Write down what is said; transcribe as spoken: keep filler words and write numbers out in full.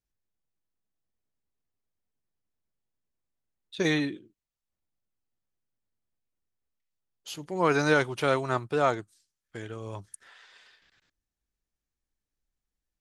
Sí, supongo que tendría que escuchar algún Unplugged, pero